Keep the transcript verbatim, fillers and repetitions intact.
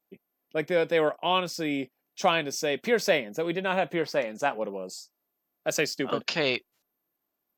Like they, they were honestly trying to say pure Saiyans, that we did not have pure Saiyans. That what it was. I say stupid. Okay.